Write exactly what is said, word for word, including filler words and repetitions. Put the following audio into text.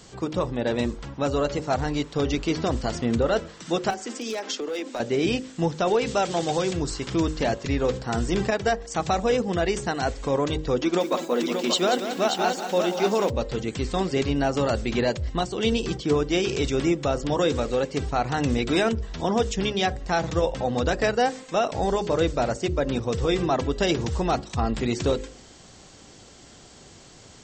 کوتاه می رویم. وزارت فرهنگ تاجیکستان تصمیم دارد با تأسیس یک شورای بدیعی محتوای برنامه‌های موسیقی و تئاتری را تنظیم کرده سفرهای هنری صنعتکاران تاجیک را به خارج کشور و از خارجی‌ها را به تاجیکستان زیر نظارت بگیرد. مسئولین اتحادیه ایجادی بزمارای وزارت فرهنگ میگویند آنها چنین یک طرح را آماده کرده و آن را برای بررسی به نهادهای مربوطه حکومت خواهند فرستاد.